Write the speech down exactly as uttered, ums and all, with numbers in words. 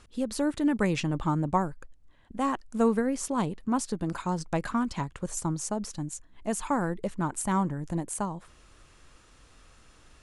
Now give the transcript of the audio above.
He observed an abrasion upon the bark. That, though very slight, must have been caused by contact with some substance, as hard, if not sounder, than itself.